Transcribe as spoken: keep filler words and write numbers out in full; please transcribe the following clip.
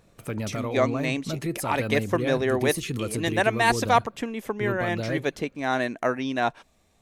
Two young names you got to get familiar with. And then a massive opportunity for Mira Andreeva taking on an Arina